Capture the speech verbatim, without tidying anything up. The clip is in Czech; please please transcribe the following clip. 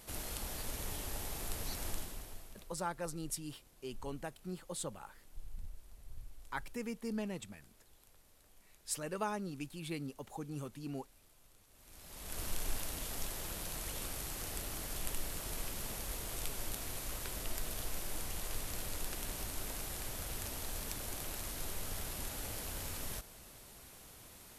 O zákaznících i kontaktních osobách. Activity management. Sledování vytížení obchodního týmu